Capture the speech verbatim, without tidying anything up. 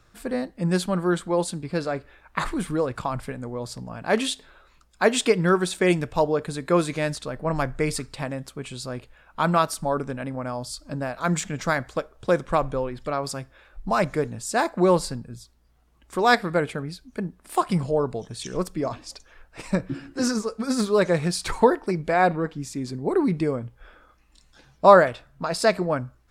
confident in this one versus Wilson because I, I was really confident in the Wilson line. I just, I just get nervous fading the public because it goes against like one of my basic tenets, which is like, I'm not smarter than anyone else and that I'm just going to try and play, play the probabilities. But I was like, my goodness, Zach Wilson is, for lack of a better term, he's been fucking horrible this year. Let's be honest. this is, this is like a historically bad rookie season. What are we doing? All right. My second one.